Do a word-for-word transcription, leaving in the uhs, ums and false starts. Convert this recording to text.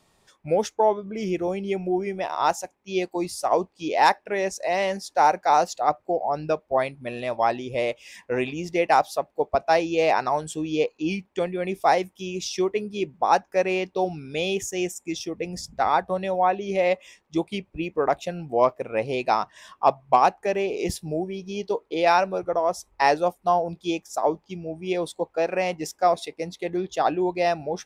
Most probably heroine ये movie में आ सकती है कोई साउथ की एक्ट्रेस एंड स्टार कास्ट आपको ऑन द पॉइंट मिलने वाली है। रिलीज डेट आप सबको पता ही है, अनाउंस हुई है ईद ट्वेंटी ट्वेंटी फाइव की। शूटिंग की बात करें तो मई से इसकी शूटिंग स्टार्ट होने वाली है, जो कि प्री प्रोडक्शन वर्क रहेगा। अब बात करें इस मूवी की तो A R Murugadoss as of now उनकी एक साउथ की मूवी है उसको कर रहे हैं, जिसका सेकेंड शेड्यूल चालू हो गया है। मोस्ट